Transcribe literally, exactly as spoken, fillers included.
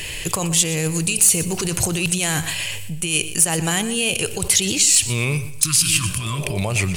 Comme je vous dis, c'est beaucoup de produits qui viennent des Allemagnes et Autriche. Mmh, ça, c'est surprenant pour moi. Je,